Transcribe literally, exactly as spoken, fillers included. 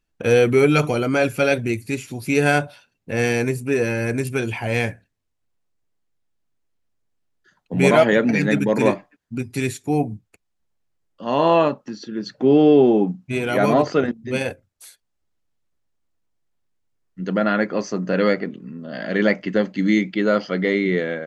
آه، بيقول لك علماء الفلك بيكتشفوا فيها آه، نسبة آه، نسبة للحياة. هم راحوا بيراقبوا يا ابني الحاجات دي هناك بالتل... بره. بالتلسكوب. اه التلسكوب. يعني بيراقبوها اصلا انت بالتلسكوبات. انت باين عليك اصلا تقريبا كان قاري لك كتاب كبير كده فجاي